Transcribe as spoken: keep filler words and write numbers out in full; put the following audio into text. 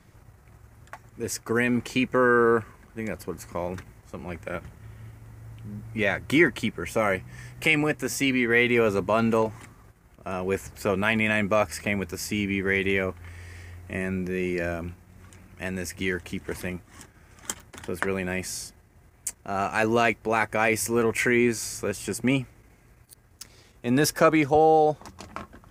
this Grim Keeper, I think that's what it's called, something like that. Yeah, Gear Keeper, sorry. Came with the C B radio as a bundle. Uh, with so ninety-nine bucks came with the C B radio and the um, and this Gear Keeper thing. So it's really nice. Uh, I like black ice little trees. That's just me. In this cubby hole,